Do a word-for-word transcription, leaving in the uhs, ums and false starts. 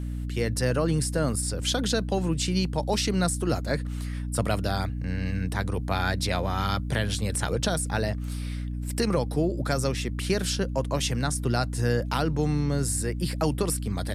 Piecy Rolling Stones wszakże powrócili po osiemnastu latach. Co prawda mm, ta grupa działa prężnie cały czas, ale w tym roku ukazał się pierwszy od osiemnastu lat album z ich autorskim materiałem.